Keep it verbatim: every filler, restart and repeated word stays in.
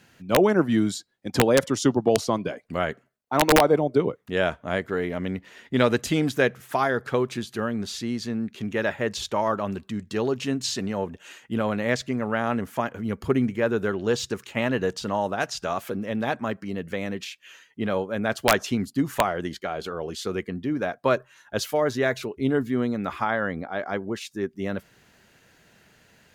no interviews until after Super Bowl Sunday. Right. I don't know why they don't do it. Yeah, I agree. I mean, you know, the teams that fire coaches during the season can get a head start on the due diligence and, you know, you know, and asking around and find, you know, putting together their list of candidates and all that stuff. And, and that might be an advantage, you know, and that's why teams do fire these guys early so they can do that. But as far as the actual interviewing and the hiring, I, I wish that the N F L